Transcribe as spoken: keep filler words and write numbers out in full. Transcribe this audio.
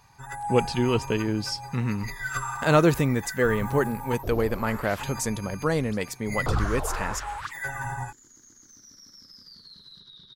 what to-do list they use. Mm-hmm. Another thing that's very important with the way that Minecraft hooks into my brain and makes me want to do its task